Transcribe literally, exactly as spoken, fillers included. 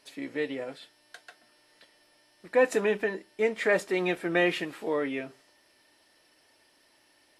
few videos. We've got some inf- interesting information for you.